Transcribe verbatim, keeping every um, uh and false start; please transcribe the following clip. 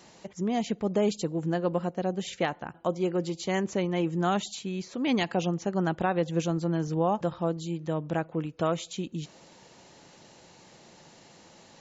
Zmienia się podejście głównego bohatera do świata. Od jego dziecięcej naiwności i sumienia każącego naprawiać wyrządzone zło dochodzi do braku litości i